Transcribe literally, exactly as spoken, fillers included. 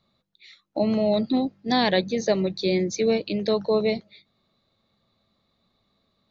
umuntu naragiza mugenzi we indogobe